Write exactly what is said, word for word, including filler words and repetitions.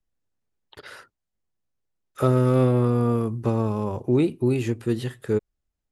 Euh, bah oui, oui, je peux dire que